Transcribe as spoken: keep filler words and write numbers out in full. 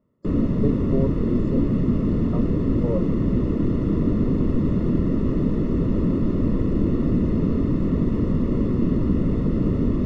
Big boat racing up for